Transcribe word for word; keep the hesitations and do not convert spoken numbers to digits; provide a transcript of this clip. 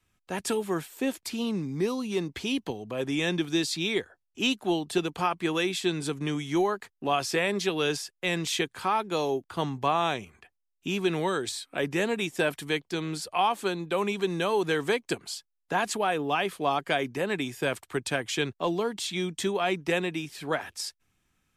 That's over fifteen million people by the end of this year, equal to the populations of New York, Los Angeles, and Chicago combined. Even worse, identity theft victims often don't even know they're victims. That's why LifeLock Identity Theft Protection alerts you to identity threats.